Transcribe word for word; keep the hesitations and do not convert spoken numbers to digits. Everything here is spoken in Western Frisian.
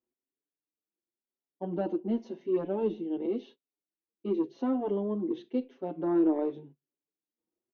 Omdat it net sa fier reizgjen is, is it Sauerlân geskikt foar deireizen.